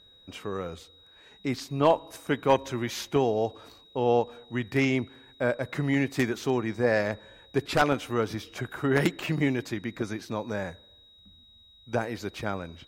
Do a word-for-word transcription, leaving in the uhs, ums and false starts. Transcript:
for us. It's not for God to restore or redeem a, a community that's already there. The challenge for us is to create community because it's not there. That is the challenge.